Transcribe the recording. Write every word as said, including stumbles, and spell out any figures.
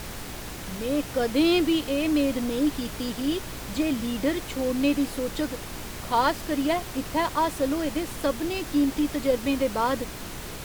में कदें बी एह् मेद नेईं कीती ही जे लीडर छोड़ने दी सोचग, खास करियै इत्थै हासल होए दे सभनें कीमती तजरबें दे बाद।